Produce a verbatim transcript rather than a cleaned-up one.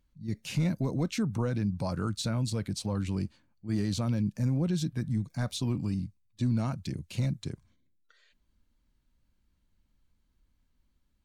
you can't, what, what's your bread and butter? It sounds like it's largely liaison. And, and what is it that you absolutely do not do, can't do?